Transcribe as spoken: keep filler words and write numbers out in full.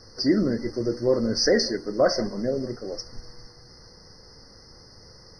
активную и плодотворную сессию под вашим умелым руководством.